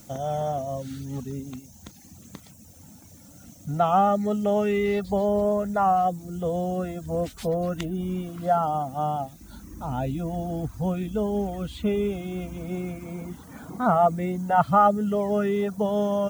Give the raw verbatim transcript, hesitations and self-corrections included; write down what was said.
আমরি নাম লইব নাম লইব করিয়া আয়ু হইল শেষ আমি নাম লইব